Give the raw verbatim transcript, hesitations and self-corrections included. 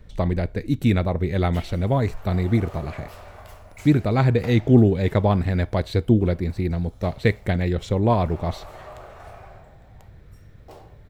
tai mitä ette ikinä tarvi elämässänne vaihtaa, niin virtalähde. Virtalähde ei kulu eikä vanhene, paitsi se tuuletin siinä, mutta sekään ei, jos se on laadukas.